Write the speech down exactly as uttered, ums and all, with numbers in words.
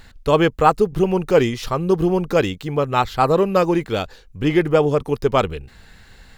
তবে প্রাতঃভ্রমণকারী, সান্ধ্যভ্রমণকারী কিংবা সাধারণ নাগরিকরা ব্রিগেড ব্যবহার করতে পারবেন